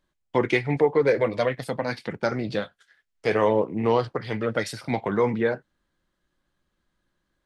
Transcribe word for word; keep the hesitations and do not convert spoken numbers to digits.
porque es un poco de, bueno, dame el café para despertarme y ya, pero no es, por ejemplo, en países como Colombia.